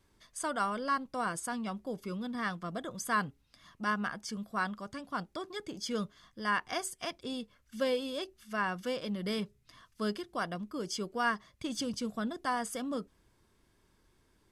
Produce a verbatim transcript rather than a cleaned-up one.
sau đó lan tỏa sang nhóm cổ phiếu ngân hàng và bất động sản. Ba mã chứng khoán có thanh khoản tốt nhất thị trường là ét ét i, vê i ích và vê en đê. Với kết quả đóng cửa chiều qua, thị trường chứng khoán nước ta sẽ mở